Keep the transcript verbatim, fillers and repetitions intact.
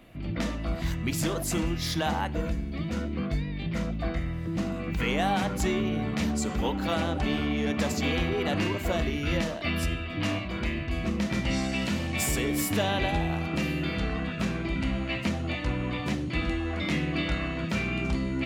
mich so zu schlagen? Wer hat den so programmiert, dass jeder nur verliert? Sister Love.